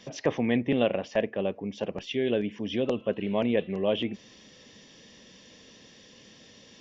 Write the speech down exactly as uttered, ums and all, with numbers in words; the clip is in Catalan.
que fomentin la recerca, la conservació i la difusió del patrimoni etnològic